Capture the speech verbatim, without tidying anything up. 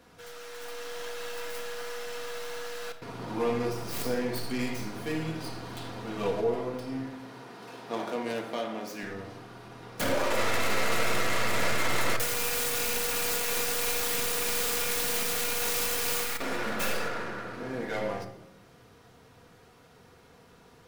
Run this the same speeds and feeds with the oil in here. I'm coming in and find my zero. Okay, I got my